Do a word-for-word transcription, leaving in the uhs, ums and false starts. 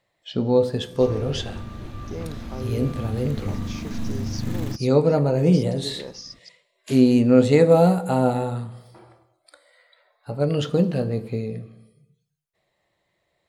Su voz es poderosa y entra dentro y obra maravillas y nos lleva a, a darnos cuenta de que